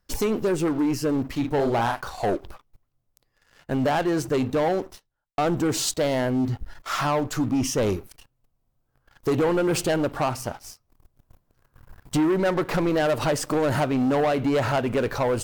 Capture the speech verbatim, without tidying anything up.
I think there's a reason people lack hope, and that is they don't understand how to be saved. They don't understand the process. Do you remember coming out of high school and having no idea how to get a college